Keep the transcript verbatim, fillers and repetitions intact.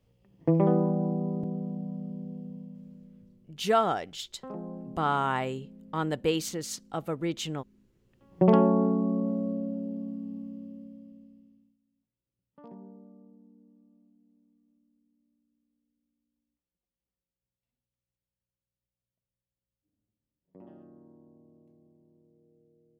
Judged by on the basis of original.